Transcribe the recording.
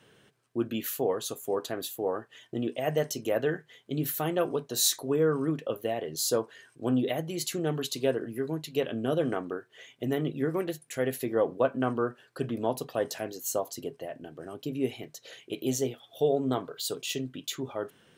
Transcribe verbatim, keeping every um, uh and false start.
would be four, so four times four. Then you add that together, and you find out what the square root of that is. So when you add these two numbers together, you're going to get another number, and then you're going to try to figure out what number could be multiplied times itself to get that number. And I'll give you a hint. It is a whole number, so it shouldn't be too hard.